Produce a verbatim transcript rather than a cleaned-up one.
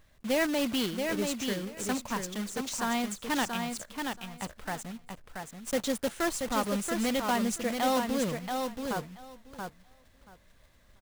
There may be, there it may is be true, some questions which science cannot answer, cannot answer at present, at present, such as the first problem submitted by Mister L. Bloom, Pub, Pub,